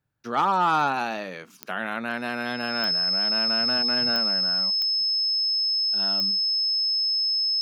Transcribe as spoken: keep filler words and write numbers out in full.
Drive. Um,